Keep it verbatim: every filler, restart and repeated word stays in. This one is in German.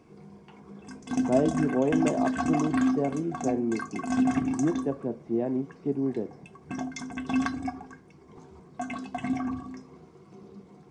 Weil die Räume absolut steril sein müssen, wird der Verzehr nicht geduldet.